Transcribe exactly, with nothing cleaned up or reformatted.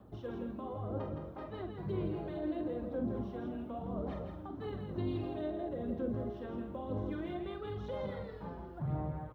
fifteen minute intermission pause. A fifteen minute intermission pause. You hear me wishing?